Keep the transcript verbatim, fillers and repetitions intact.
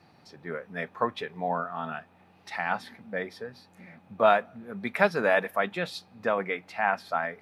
to do it, and they approach it more on a task basis. Yeah. But because of that, if I just delegate tasks, I,